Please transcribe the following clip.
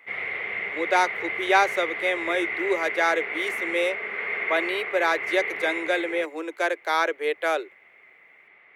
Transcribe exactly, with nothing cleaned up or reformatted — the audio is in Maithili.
मुदा खुफिया सभकेँ मई दू हजार बीसमे पनीप राज्यक जङ्गलमे हुनकर कार भेटल।